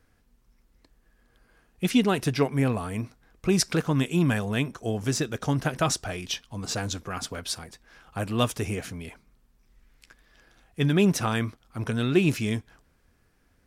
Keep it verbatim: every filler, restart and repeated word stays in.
If you'd like to drop me a line, please click on the email link or visit the Contact Us page on the Sounds of Brass website. I'd love to hear from you. In the meantime, I'm going to leave you